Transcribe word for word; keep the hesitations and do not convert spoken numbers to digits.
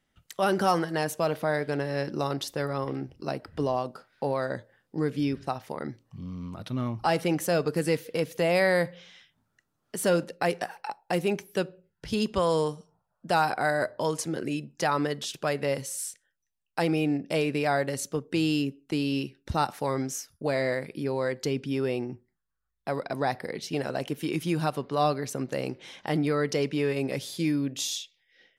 Well, I'm calling it now. Spotify are going to launch their own like blog or review platform. Mm, I don't know. I think so, because if if they're so, I I think the people that are ultimately damaged by this, I mean, A, the artists, but B, the platforms where you're debuting a, a record. You know, like if you if you have a blog or something and you're debuting a huge